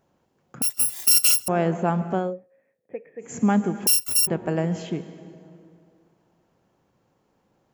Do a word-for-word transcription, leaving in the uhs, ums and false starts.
For example, take six months to the balance sheet.